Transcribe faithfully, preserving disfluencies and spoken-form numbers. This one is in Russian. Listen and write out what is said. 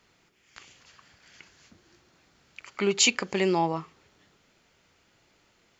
включи коплинова